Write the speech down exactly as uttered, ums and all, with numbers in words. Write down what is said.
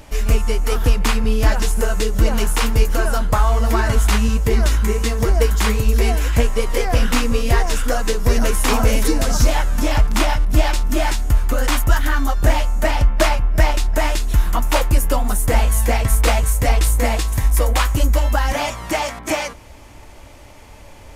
Hate that they can't be me, I just love it when they see me, cause I'm ballin' while they sleeping, living what they dreaming. Hate that they can't be me, I just love it when they see me. Do a yap, yap, yap, yap, yap, but it's behind my back, back, back, back, back. I'm focused on my stack, stack, stack, stack, stack, so I can go by that, that, that.